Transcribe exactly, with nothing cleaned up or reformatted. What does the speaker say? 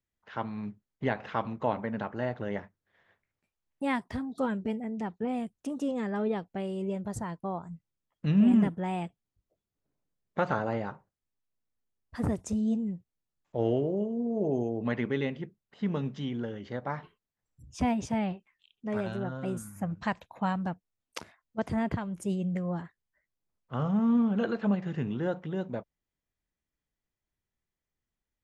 ทำอยากทำก่อนเป็นอันดับแรกเลยอ่ะอยากทำก่อนเป็นอันดับแรกจริงๆอ่ะเราอยากไปเรียนภาษาก่อนอืมเป็นอันดับแรกภาษาอะไรอ่ะภาษาจีนโอ้หมายถึงไปเรียนที่ที่เมืองจีนเลยใช่ปะใช่ใช่เราอ่อยากจะแบบไปาสัมผัสความแบบวัฒนธรรมจีนดูอ่ะอ๋อแล้วแล้วทำไมเธอถึงเลือกเลือกแบบ